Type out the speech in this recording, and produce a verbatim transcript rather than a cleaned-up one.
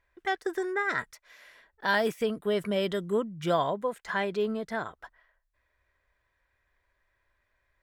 Better than that. I think we've made a good job of tidying it up.